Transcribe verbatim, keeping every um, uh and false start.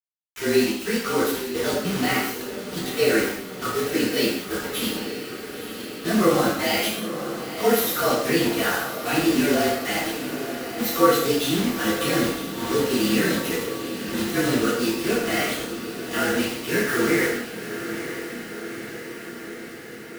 Create free courses to help you master each area of the three phases of achievement. Number one, passion. The course is called Dream Job, Finding Your Life Passion. This course takes you on a journey to locate your interest, determine what is your passion, and how to make it your career.